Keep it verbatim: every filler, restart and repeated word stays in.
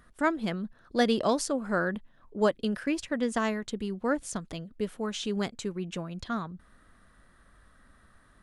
From him, Letty also heard what increased her desire to be worth something before she went to rejoin Tom.